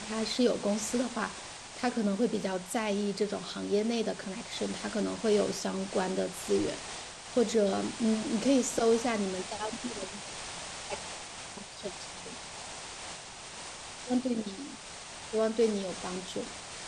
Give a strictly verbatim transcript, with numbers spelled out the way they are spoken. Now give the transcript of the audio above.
他是有公司的话，他可能会比较在意这种行业内的 connection， 他可能会有相关的资源，或者嗯，你可以搜一下你们当地的 connection， 希望对你希望对你有帮助。